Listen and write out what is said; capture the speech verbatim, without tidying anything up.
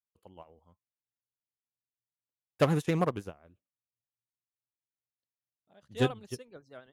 طلّعوها. ترى هذا الشيء مرّة بيزعّل. اختيارها جد من ج الsingles يعني.